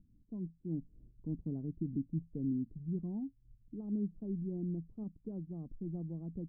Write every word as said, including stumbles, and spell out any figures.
Sanctions contre la République islamique d'Iran. L'armée israélienne frappe Gaza après avoir attaqué